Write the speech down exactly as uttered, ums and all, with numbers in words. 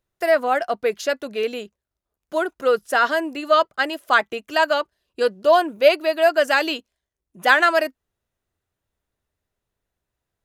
कितें रे व्हड अपेक्षा तुगेली, पूण प्रोत्साहन दिवप आनी फाटीक लागप ह्यो दोन वेगवेगळ्यो गजाली, जाणा मरे.